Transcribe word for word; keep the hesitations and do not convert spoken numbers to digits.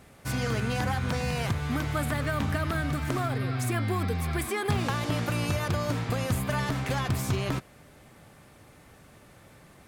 Силы не родные. Мы позовем команду Флоры, все будут спасены. Они приедут быстро, как всегда.